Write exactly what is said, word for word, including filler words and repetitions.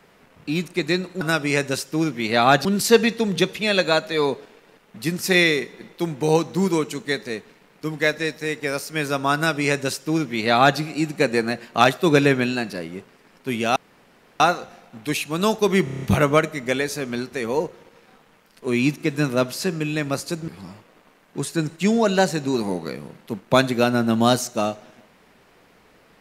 ईद के दिन उना भी है, दस्तूर भी है। आज उनसे भी तुम जफ्फियाँ लगाते हो जिनसे तुम बहुत दूर हो चुके थे। तुम कहते थे कि रस्म ज़माना भी है, दस्तूर भी है। आज ईद का दिन है, आज तो गले मिलना चाहिए। तो यार यार दुश्मनों को भी भर भर के गले से मिलते हो, तो ईद के दिन रब से मिलने मस्जिद में हो, उस दिन क्यों अल्लाह से दूर हो गए हो? तो पंज गाना नमाज का